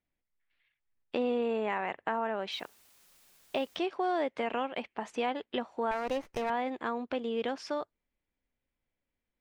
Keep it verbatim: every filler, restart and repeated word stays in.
Eh, a ver, ahora voy yo. ¿En qué juego de terror espacial los jugadores evaden a un peligroso